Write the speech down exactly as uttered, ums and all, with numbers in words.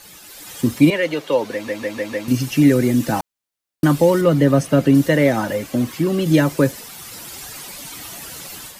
Sul finire di ottobre, di Sicilia orientale, Apollo ha devastato intere aree con fiumi di acque